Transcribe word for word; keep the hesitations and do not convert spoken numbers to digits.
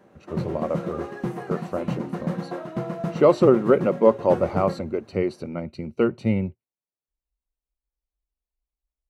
shows a lot of her, her French influence. She also had written a book called The House in Good Taste in nineteen thirteen.